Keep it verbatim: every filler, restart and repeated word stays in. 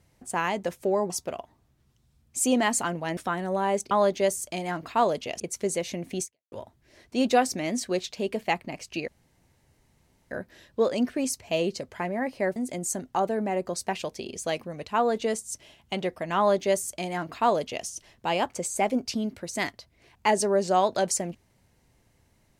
outside the four hospital. C M S on Wednesday finalized oncologists and oncologists its physician fee schedule. The adjustments, which take effect next year, will increase pay to primary care physicians and some other medical specialties like rheumatologists, endocrinologists, and oncologists by up to seventeen percent as a result of some